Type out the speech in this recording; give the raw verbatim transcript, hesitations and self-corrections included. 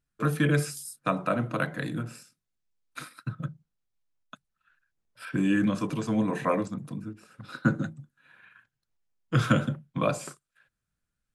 ¿Prefieres saltar en paracaídas? Sí, nosotros somos los raros entonces. Vas.